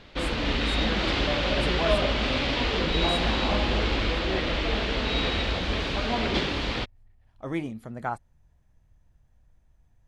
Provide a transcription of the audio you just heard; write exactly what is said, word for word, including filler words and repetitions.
A reading from the Gospel.